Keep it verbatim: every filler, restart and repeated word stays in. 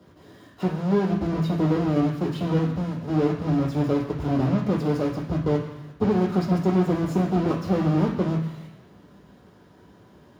She really being too delirious that she won't be reopening as a result of the pandemic, as a result of people putting their Christmas dinners in and simply not turning up. And